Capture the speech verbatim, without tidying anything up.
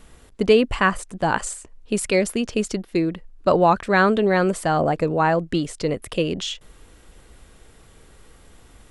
The day passed thus. He scarcely tasted food, but walked round and round the cell like a wild beast in its cage.